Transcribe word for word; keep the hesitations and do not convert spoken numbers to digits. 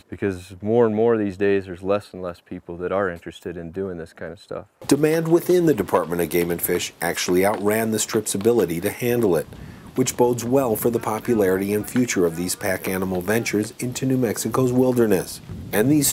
because more and more these days there's less and less people that are interested in doing this kind of stuff. Demand within the Department of Game and Fish actually outran the strip's ability to handle it, which bodes well for the popularity and future of these pack animal ventures into New Mexico's wilderness. And these